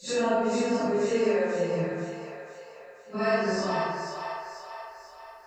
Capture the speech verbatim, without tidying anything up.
Sur la mesure d'un côté, ouais, de soi.